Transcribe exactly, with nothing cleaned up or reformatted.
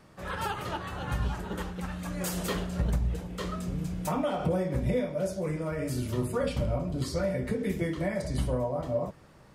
I'm not blaming him. That's what he likes, his refreshment. I'm just saying, it could be Big Nasty's for all I know.